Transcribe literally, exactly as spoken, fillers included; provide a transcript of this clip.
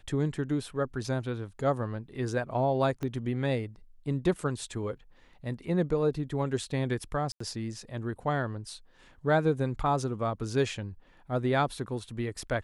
to introduce representative government is at all likely to be made, indifference to it, and inability to understand its processes and requirements, rather than positive opposition, are the obstacles to be expected.